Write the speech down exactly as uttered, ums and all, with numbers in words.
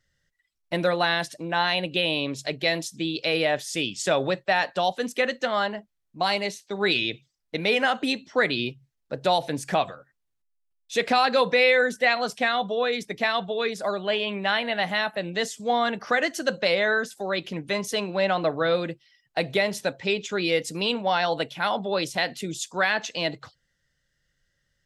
in their last nine games against the A F C. So with that, Dolphins get it done, minus three. It may not be pretty, but Dolphins cover. Chicago Bears, Dallas Cowboys. The Cowboys are laying nine and a half in this one. Credit to the Bears for a convincing win on the road against the Patriots. Meanwhile, the Cowboys had to scratch and